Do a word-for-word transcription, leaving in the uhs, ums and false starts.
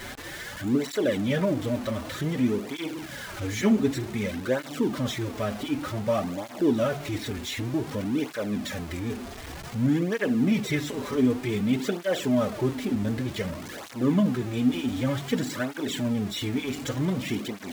Muscle Nieron Zontan Trinity, Jung Gazipia, Gansu Consiopati, Kamba, Makula, Kisur Chimbu for Nikam Chandi. Munir Mitis Okroyope, Nitsangasha, Koti Mandrijam, Lumung Mini, Youngster Sangal Shonin Chivi, Storman Shaking